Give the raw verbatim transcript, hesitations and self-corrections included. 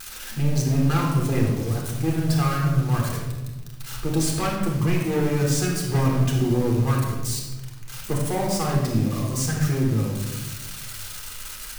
means the amount available at the given time in the market. But despite the great area since brought into the world markets, the false idea of a century ago